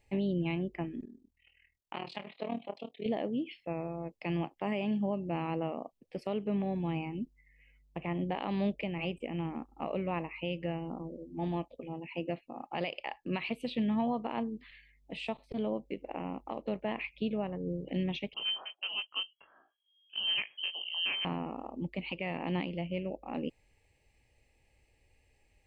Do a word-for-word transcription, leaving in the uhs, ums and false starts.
مين يعني كان، عشان رحت لهم فترة طويلة قوي، فكان وقتها يعني هو ب- على اتصال بماما يعني. فكان بقى ممكن عادي انا اقول له على حاجة او ماما تقول له على حاجة، فالاقي ما احسش ان هو بقى ال- الشخص اللي هو بيبقى اقدر بقى احكي له على ال- المشاكل. ممكن حاجة انا قايلها له عليه.